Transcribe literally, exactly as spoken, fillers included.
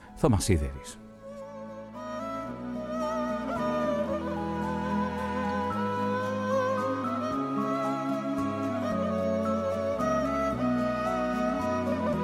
Θωμασίδερης.